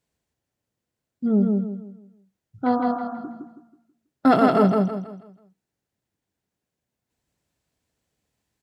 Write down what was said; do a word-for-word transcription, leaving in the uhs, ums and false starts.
嗯。哦。嗯嗯嗯嗯。